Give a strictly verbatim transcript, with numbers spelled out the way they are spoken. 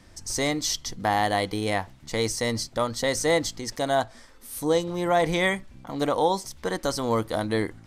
Cinched. Bad idea. Chase Cinched. Don't chase Cinched. He's gonna fling me right here. I'm gonna ult, but it doesn't work under